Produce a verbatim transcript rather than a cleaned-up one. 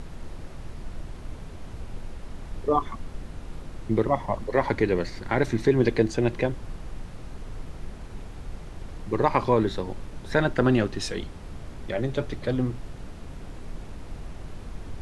بالراحة، بالراحة بالراحة كده بس. عارف الفيلم ده كان سنة كام؟ بالراحة خالص اهو. سنة تمانية وتسعين. يعني انت بتتكلم